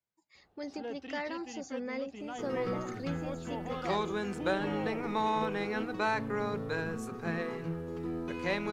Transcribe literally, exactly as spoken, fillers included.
multiplicaron sus análisis sobre las crisis cíclicas. Cold winds bending the morning and the back road bears the pain.